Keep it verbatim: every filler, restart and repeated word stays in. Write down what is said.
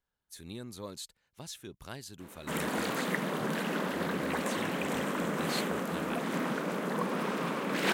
Funktionieren sollst, was für Preise du verlangen kannst.